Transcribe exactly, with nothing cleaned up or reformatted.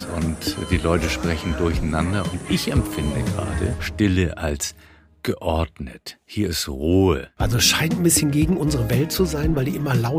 und die Leute sprechen durcheinander. Und ich empfinde gerade Stille als geordnet. Hier ist Ruhe. Also scheint ein bisschen gegen unsere Welt zu sein, weil die immer laut